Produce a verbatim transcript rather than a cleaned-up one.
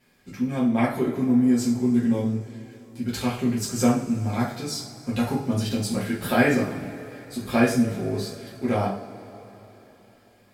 zu tun haben. Makroökonomie ist im Grunde genommen die Betrachtung des gesamten Marktes und da guckt man sich dann zum Beispiel Preise an, so Preisniveaus oder